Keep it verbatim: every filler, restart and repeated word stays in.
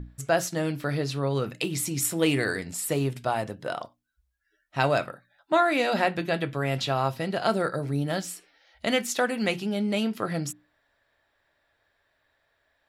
He's best known for his role of A C Slater in Saved by the Bell. However, Mario had begun to branch off into other arenas and had started making a name for himself.